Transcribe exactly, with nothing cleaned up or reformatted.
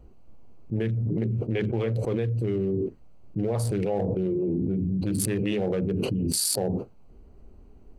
Mais, mais, mais pour être honnête, euh, moi, ce genre de, de, de série, on va dire, qui sentent